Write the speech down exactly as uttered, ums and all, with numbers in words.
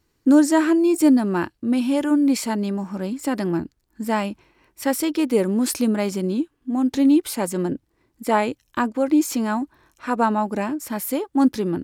नुरजाहाननि जोनोमा मेहेर उन निसानि महरै जादोंमोन, जाय सासे गेदेर मुस्लिम रायजोनि मन्थ्रिनि फिसाजोमोन, जाय आकबरनि सिङाव हाबा मावग्रा सासे मन्थ्रिमोन।